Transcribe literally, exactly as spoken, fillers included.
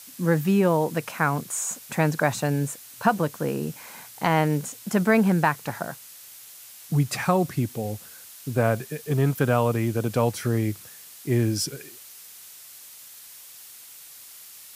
reveal the Count's transgressions publicly and to bring him back to her. We tell people that an infidelity, that adultery is